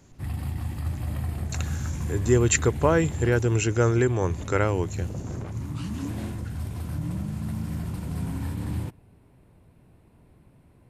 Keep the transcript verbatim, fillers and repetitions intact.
Девочка Пай, рядом Жиган Лимон, караоке.